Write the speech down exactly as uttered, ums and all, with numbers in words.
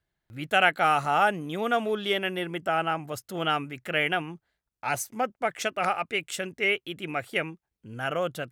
वितरकाः न्यूनमूल्येन निर्मितानां वस्तूनां विक्रयणम् अस्मत्पक्षतः अपेक्षन्ते इति मह्यं न रोचते।